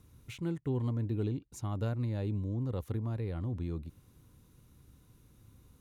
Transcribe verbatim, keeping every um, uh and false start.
professional ടൂർണമെൻ്റുകളിൽ സാധാരണയായി മൂന്ന് റഫറിമാരെയാണ് ഉപയോഗി